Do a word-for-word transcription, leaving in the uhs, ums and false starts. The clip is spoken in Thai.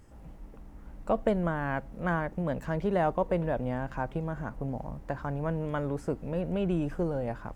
ก็เป็นมานานเหมือนครั้งที่แล้วก็เป็นแบบนี้ครับที่มาหาคุณหมอแต่คราวนี้มันมันรู้สึกไม่ไม่ดีขึ้นเลยอะครับ